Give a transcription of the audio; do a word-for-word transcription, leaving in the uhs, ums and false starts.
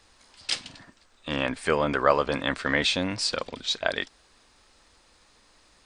and fill in the relevant information. So we'll just add a